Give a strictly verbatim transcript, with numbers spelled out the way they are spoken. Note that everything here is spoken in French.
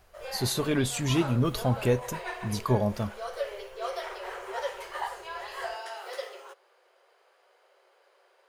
Ce serait le sujet d'une autre enquête, dit Corentin.